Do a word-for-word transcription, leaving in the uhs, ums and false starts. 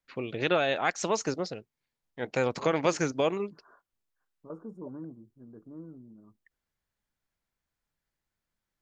فل غير عكس فاسكيز مثلا. يعني انت لو تقارن فاسكيز بارنولد. فاسكيز ومندي الاثنين.